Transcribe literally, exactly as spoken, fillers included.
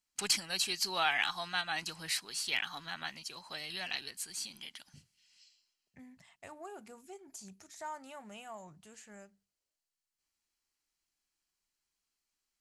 不停的去做，然后慢慢就会熟悉，然后慢慢的就会越来越自信这种。嗯，哎，我有个问题，不知道你有没有就是